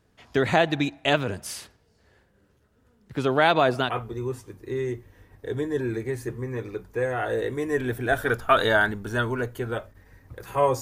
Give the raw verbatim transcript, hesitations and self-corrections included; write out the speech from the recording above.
There had to be evidence. Because a rabbi is not... الحرب دي وصلت ايه؟ مين اللي كسب؟ مين اللي بتاع؟ مين اللي في الاخر اتح... يعني زي ما بقول لك كده اتحاص